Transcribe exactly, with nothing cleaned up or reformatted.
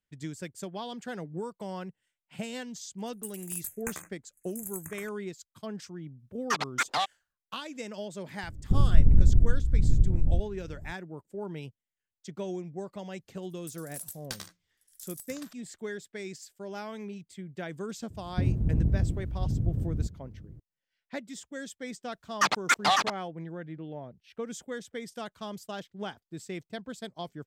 to do. It's like, so while I'm trying to work on hand smuggling these horse picks over various country borders, I then also have time, because Squarespace is doing all the other ad work for me, to go and work on my Killdozer at home. So thank you, Squarespace, for allowing me to diversify in the best way possible for this country. Head to squarespace dot com for a free trial when you're ready to launch. Go to squarespace dot com slash left to save ten percent off your